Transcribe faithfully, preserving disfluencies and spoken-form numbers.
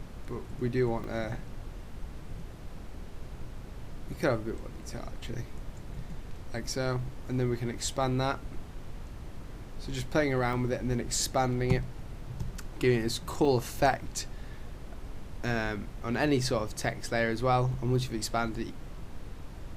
but we do want to. We could have a bit more detail actually, like so, and then we can expand that. So just playing around with it and then expanding it, giving it this cool effect um, on any sort of text layer as well. And once you've expanded it,